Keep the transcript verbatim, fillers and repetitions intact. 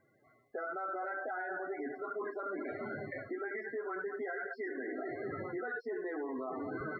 त्यांना जरा टायर मध्ये घेतलं पोलिसांनी की लगेच ते म्हणले ती आई छेद नाही तिला छेद नाही म्हणून